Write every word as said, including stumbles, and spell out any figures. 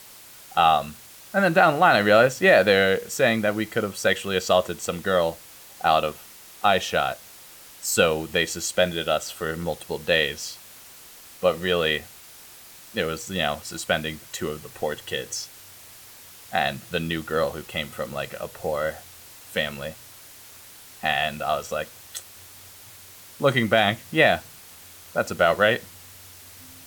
Um, and then down the line, I realized, yeah, they're saying that we could have sexually assaulted some girl out of iShot. So they suspended us for multiple days. But really, it was, you know, suspending two of the poor kids. And the new girl who came from, like, a poor family. And I was like, looking back, yeah, that's about right.